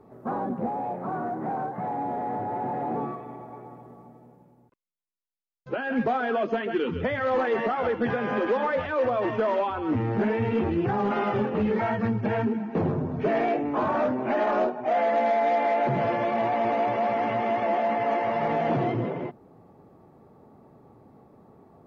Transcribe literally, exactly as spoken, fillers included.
on K R L A. Stand by, Los Angeles. K R L A proudly presents the Roy Elwell Show on Radio eleven ten K R L A.